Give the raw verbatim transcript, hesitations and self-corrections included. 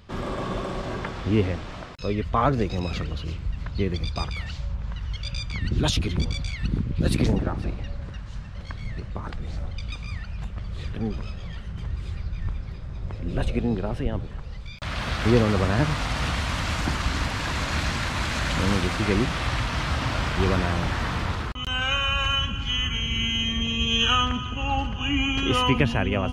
ये है। तो ये पार्क देखें माशाल्लाह से, ये देखें park, lush green, lush green grass है ये पार्क में, लश ग्रीन ग्रास है यहाँ पे। ये उन्होंने बनाया था, उन्होंने जिसकी गली ये बनाया है। स्पीकर सारी आवाज